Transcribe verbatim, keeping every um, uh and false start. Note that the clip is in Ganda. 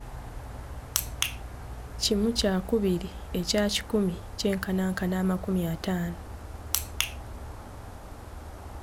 Kimu kyakubiri ekya kikumi kyenkanankana amakumi ataano.